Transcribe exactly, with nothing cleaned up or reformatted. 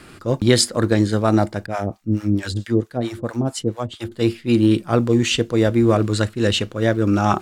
Jest organizowana taka mm, zbiórka. Informacje właśnie w tej chwili albo już się pojawiły, albo za chwilę się pojawią na